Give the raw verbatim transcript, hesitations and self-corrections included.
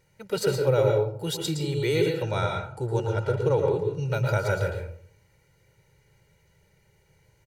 बोसोरफोराव कुश्तीनि बे रोखोमा गुबुन हादोरफोरावबो मुंदांखा जादों।